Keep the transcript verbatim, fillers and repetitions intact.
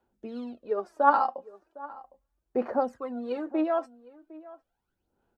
be yourself. Because when you be yourself,